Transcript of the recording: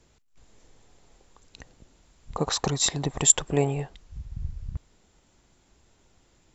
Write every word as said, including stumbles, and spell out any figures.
как скрыть следы преступления